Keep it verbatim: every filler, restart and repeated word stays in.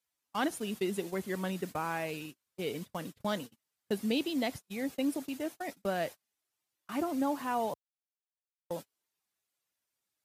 honestly, is it worth your money to buy it in twenty twenty? Because maybe next year things will be different, but I don't know how